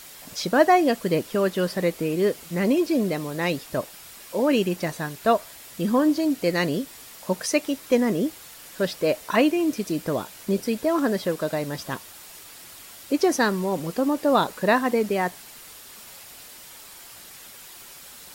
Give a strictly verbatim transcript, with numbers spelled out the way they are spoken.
千葉大学で教授をされている何人でもない人、大利リチャさんと日本人って何？国籍って何？そしてアイデンティティとはについてお話を伺いました。リチャさんももともとはクラハで出会っ